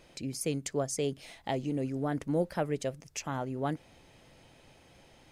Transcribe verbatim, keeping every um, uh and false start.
You sent to us saying, uh, you know, you want more coverage of the trial, you want